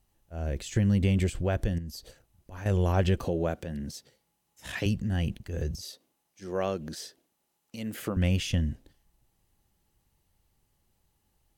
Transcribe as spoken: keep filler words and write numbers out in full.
uh, extremely dangerous weapons, biological weapons, titanite goods, drugs, information.